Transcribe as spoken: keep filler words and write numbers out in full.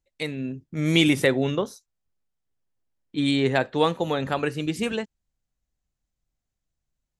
en milisegundos y actúan como enjambres invisibles.